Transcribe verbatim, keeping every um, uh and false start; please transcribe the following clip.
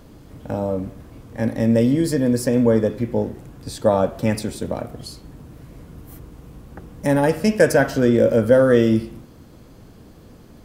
Um, and, and they use it in the same way that people describe cancer survivors. And I think that's actually a, a very